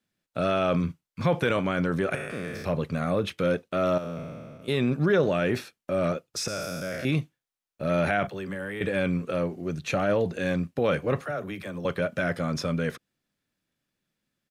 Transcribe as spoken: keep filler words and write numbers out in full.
Um, hope they don't mind the reveal. Public knowledge, but uh, in real life, uh, Saki, uh, happily married and uh, with a child, and boy, what a proud weekend to look at, back on someday.